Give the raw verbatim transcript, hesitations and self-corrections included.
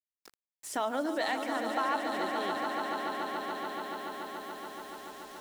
小时候特别爱看芭比的电影。